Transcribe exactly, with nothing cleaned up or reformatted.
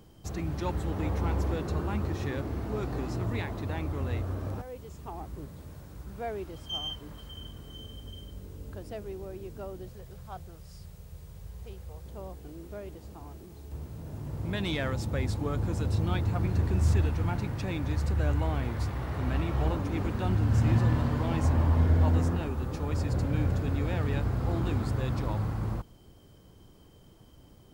Jobs will be transferred to Lancashire. Workers have reacted angrily. Very disheartened, very disheartened. Because everywhere you go there's little huddles, people talking, very disheartened. Many aerospace workers are tonight having to consider dramatic changes to their lives. For many, voluntary redundancies on the horizon. Others know the choice is to move to a new area or lose their job.